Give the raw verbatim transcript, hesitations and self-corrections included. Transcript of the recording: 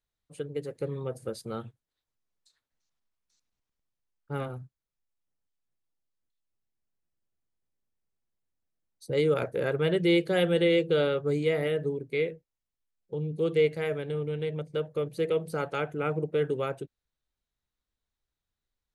Option के चक्कर में मत फंसना। हाँ, सही बात है यार। मैंने देखा है, मेरे एक अ, भैया है दूर के, उनको देखा है मैंने, उन्होंने मतलब कम से कम सात आठ लाख रुपए डुबा चुके।